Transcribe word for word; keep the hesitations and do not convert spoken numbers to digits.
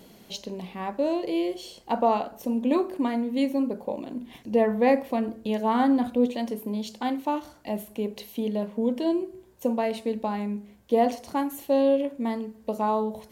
Dann habe ich aber zum Glück mein Visum bekommen. Der Weg von Iran nach Deutschland ist nicht einfach. Es gibt viele Hürden, zum Beispiel beim Geldtransfer. Man braucht